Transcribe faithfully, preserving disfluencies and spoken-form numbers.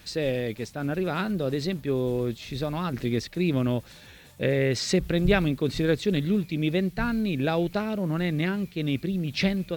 che stanno arrivando. Ad esempio ci sono altri che scrivono eh, se prendiamo in considerazione gli ultimi vent'anni, Lautaro non è neanche nei primi cento